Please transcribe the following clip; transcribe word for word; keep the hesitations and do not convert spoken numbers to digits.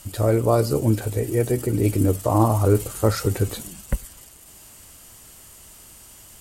Die teilweise unter der Erde gelegene Bar halb verschüttet.